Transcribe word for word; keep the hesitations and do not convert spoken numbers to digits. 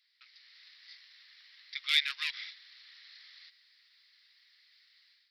The guy on the roof.